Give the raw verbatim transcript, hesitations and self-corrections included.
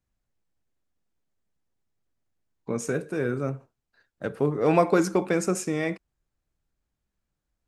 Com certeza. É por... Uma coisa que eu penso assim é